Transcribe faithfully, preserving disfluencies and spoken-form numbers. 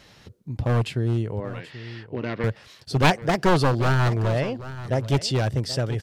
poetry or right. whatever. So that, that goes a long way. That gets you, I think, seventy-five